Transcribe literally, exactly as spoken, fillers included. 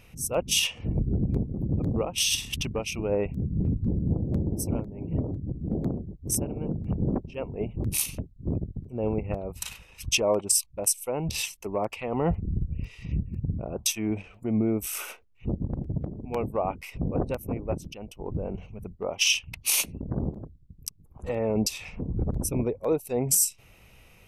such a brush to brush away surrounding sediment gently. And then we have geologist's best friend, the rock hammer, uh, to remove more rock, but definitely less gentle than with a brush. And some of the other things